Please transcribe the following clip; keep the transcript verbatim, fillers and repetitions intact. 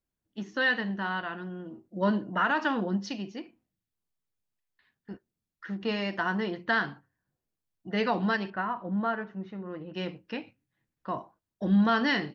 있어야 된다라는 원, 말하자면 원칙이지? 그, 그게 나는 일단 내가 엄마니까 엄마를 중심으로 얘기해 볼게. 그러니까 엄마는